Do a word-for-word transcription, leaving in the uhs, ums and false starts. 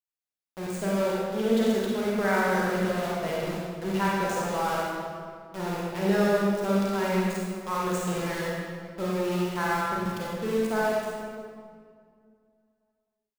And so even just a twenty-four hour window helping impact us a lot. Um, I know sometimes on the scanner, when we have potential food sets,